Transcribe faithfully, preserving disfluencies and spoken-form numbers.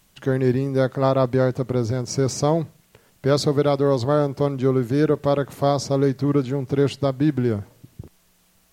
Carneirinho declara aberta a presente sessão. Peço ao vereador Osmar Antônio de Oliveira para que faça a leitura de um trecho da Bíblia.